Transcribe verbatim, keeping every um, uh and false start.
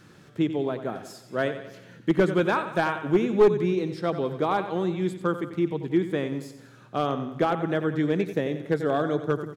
people like us, right? Because without that, we would be in trouble. If God only used perfect people to do things, um, God would never do anything because there are no perfect